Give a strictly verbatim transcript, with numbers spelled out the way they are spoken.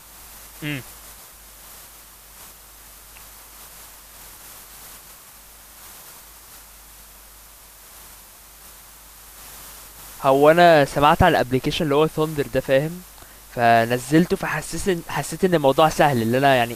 امم هو انا سمعت على الابليكيشن اللي هو ثاندر ده، فاهم؟ فنزلته، فحسيت ان حسيت ان الموضوع سهل، اللي انا يعني